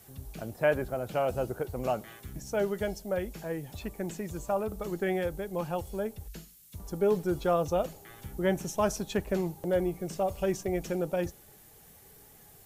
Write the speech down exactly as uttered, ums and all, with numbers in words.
And Ted is going to show us how to cook some lunch. So we're going to make a chicken Caesar salad, but we're doing it a bit more healthily. To build the jars up, we're going to slice the chicken and then you can start placing it in the base.